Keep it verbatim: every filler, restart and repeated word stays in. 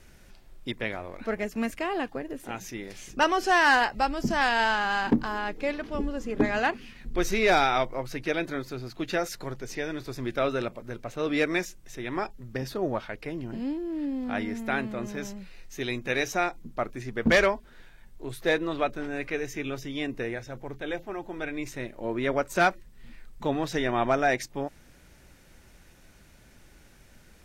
Y pegadora. Porque es mezcal, acuérdese. Así es. Vamos a, vamos a, a ¿qué le podemos decir? ¿Regalar? Pues sí, a, a obsequiarla entre nuestros escuchas, cortesía de nuestros invitados de la, del pasado viernes, se llama Beso Oaxaqueño, ¿eh? Mm. Ahí está, entonces, si le interesa, participe, pero usted nos va a tener que decir lo siguiente, ya sea por teléfono con Berenice o vía WhatsApp, cómo se llamaba la expo